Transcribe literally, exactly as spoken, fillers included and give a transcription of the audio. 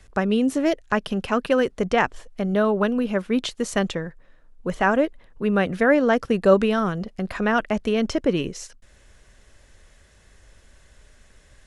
By means of it, I can calculate the depth and know when we have reached the center. Without it, we might very likely go beyond and come out at the antipodes.